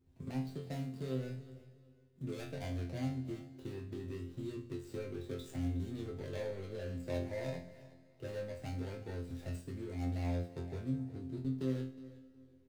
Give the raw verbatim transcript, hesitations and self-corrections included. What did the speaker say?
مخصوصا که دولت آمریکا هم دید که بدهی بسیار بسیار سنگینی رو بالا آورده در این سالها که اگر ما صندوق بازنشستگی رو هم لحاظ بکنیم حدودی به